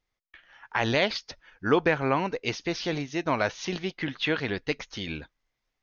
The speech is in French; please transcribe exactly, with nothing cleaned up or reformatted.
À l'est, l'Oberland est spécialisé dans la sylviculture et le textile.